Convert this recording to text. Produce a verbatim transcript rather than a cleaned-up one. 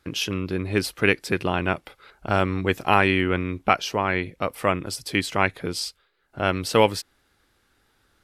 mentioned in his predicted lineup, um, with Ayew and Batshuayi up front as the two strikers. Um, so obviously